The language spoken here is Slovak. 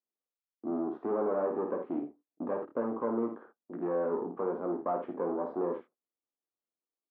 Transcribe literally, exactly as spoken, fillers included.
Steven Wright je taký deadpan komik, kde úplne sa mi páči ten vlastne